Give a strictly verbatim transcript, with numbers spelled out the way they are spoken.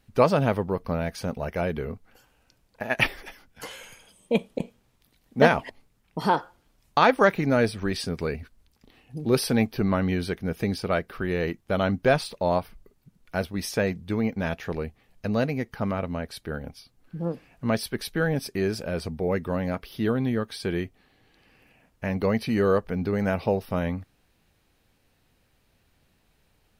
doesn't have a Brooklyn accent like I do. Now, uh-huh. I've recognized recently, listening to my music and the things that I create, that I'm best off, as we say, doing it naturally and letting it come out of my experience. Mm-hmm. And my experience is as a boy growing up here in New York City and going to Europe and doing that whole thing.